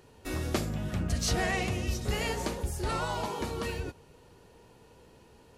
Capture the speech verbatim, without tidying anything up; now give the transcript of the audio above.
To change this slowly.